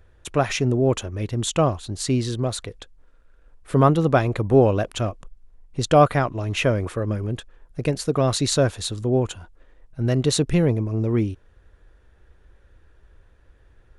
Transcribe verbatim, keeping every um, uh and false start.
splash in the water made him start and seize his musket. From under the bank a boar leapt up, his dark outline showing for a moment against the glassy surface of the water, and then disappearing among the reeds.